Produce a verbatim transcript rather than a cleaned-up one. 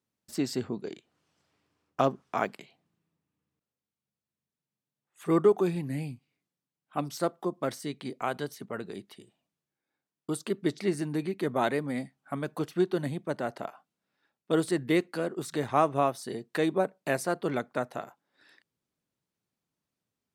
इसी से हो गई। अब आगे। फ्रोडो को ही नहीं, हम सबको पर्सी की आदत से पड़ गई थी। उसकी पिछली जिंदगी के बारे में हमें कुछ भी तो नहीं पता था, पर उसे देखकर उसके हाव भाव से कई बार ऐसा तो लगता था